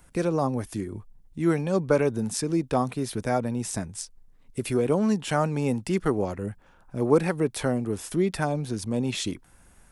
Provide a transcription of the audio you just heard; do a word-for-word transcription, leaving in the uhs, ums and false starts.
Get along with you. You are no better than silly donkeys without any sense. If you had only drowned me in deeper water, I would have returned with three times as many sheep."